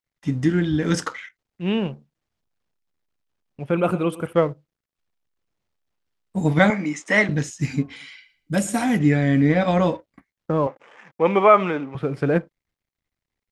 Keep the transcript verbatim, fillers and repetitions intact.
تديله الاوسكار. امم وفيلم اخد الاوسكار فعلا. هو فعلا يستاهل بس بس عادي يعني، هي اراء. اه. المهم بقى من المسلسلات،